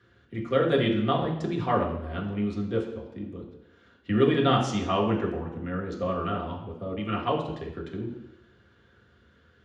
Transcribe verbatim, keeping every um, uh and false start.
He declared that he did not like to be hard on a man when he was in difficulty, but he really did not see how Winterbourne could marry his daughter now, without even a house to take her to.